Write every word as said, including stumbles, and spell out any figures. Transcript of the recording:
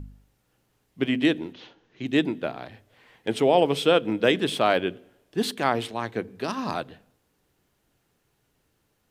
But he didn't. He didn't die. And so all of a sudden, they decided, this guy's like a god.